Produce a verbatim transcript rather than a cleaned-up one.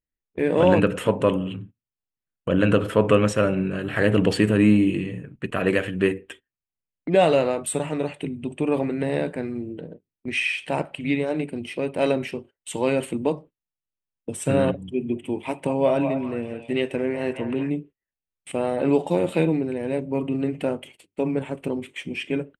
إيه، ولا اه. انت بتفضل ولا انت بتفضل مثلا الحاجات البسيطة دي بتعالجها في البيت؟ لا لا لا، بصراحة أنا رحت للدكتور رغم إن هي كان مش تعب كبير، يعني كان شوية ألم شو صغير في البطن. بس أنا رحت مم. للدكتور، حتى هو قال لي إن الدنيا تمام، يعني طمني. فالوقاية خير من العلاج برضو، إن أنت تروح تطمن حتى لو مفيش مشكلة.